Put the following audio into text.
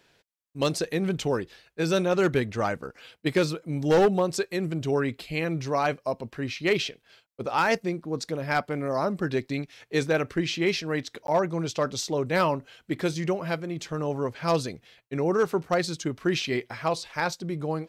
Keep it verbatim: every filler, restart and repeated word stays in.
Months of inventory is another big driver, because low months of inventory can drive up appreciation. But I think what's going to happen, or I'm predicting, is that appreciation rates are going to start to slow down because you don't have any turnover of housing. In order for prices to appreciate, a house has to be going